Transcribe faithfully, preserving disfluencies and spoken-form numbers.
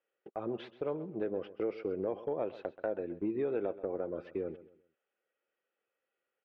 Armstrong demostró su enojo al sacar el vídeo de la programación.